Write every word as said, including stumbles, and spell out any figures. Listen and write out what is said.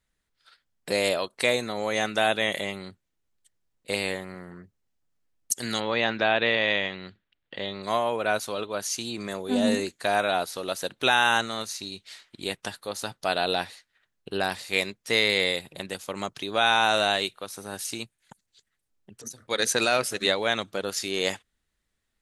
Que, ok, no voy a andar en, en, no voy a andar en, en obras o algo así, me voy a Ujú. dedicar a solo hacer planos y, y estas cosas para la, la gente en- de forma privada y cosas así. Entonces, por ese lado sería bueno, pero si es